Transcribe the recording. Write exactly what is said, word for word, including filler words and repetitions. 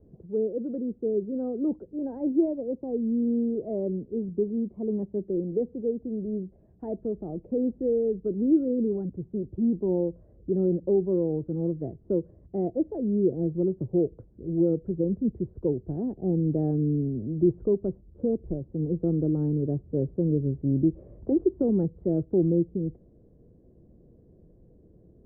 where everybody says, you know, look, you know, I hear the F I U um, is busy telling us that they're investigating these high-profile cases, but we really want to see people, you know, in overalls and all of that. So uh, F I U, as well as the Hawks, were presenting to SCOPA, and um, the SCOPA chairperson is on the line with us, uh, Sonia Zazili. Thank you so much uh, for making